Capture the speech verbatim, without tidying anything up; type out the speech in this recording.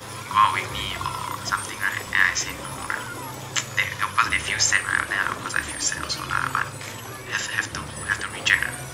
go out with me or something, right? And I say no, right? They, of course they feel sad, right? Then of course I feel sad also lah, but have have to have to reject. Right?